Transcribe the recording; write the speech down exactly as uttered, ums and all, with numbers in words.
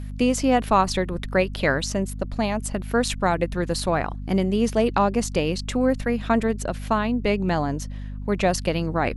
These he had fostered with great care since the plants had first sprouted through the soil, and in these late August days two or three hundreds of fine big melons were just getting ripe.